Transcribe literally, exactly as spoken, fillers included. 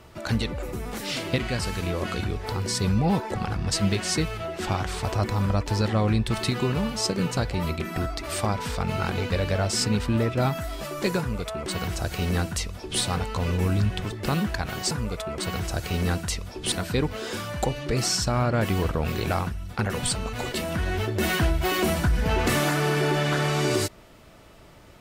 kan jedhu. Ergaa sagalee Waaqayyoo taanse immoo akkuma nama simbeekse faarfataa Taamiraat Tazarraa waliin turtii goona sagantaa keenya gidduutti faarfannaalee garagaraa isiniif illeerraa egaa hanga xumura sagantaa keenyaatti obsaan akka waliin turtan kana hanga xumura sagantaa keenyaatti obsaan affeeru qopheessaa raadiyoo Warra Wangeelaa ana Roobsan Bakkooti.